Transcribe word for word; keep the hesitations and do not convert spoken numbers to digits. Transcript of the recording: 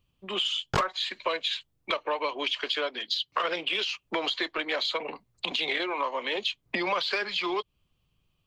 dos participantes da prova rústica Tiradentes. Além disso, vamos ter premiação em dinheiro novamente e uma série de outros